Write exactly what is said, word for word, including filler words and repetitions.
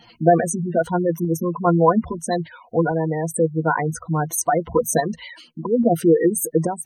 Beim S und P fünfhundert sind es null Komma neun Prozent und an der Nasdaq sogar eins Komma zwei Prozent. Grund dafür ist, dass